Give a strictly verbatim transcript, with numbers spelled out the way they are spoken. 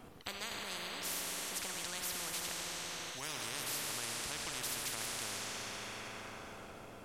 And that means there's going to be less moisture. Well, yes. I mean, people used to track the